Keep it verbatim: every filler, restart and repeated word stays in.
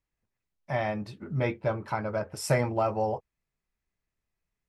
and make them kind of at the same level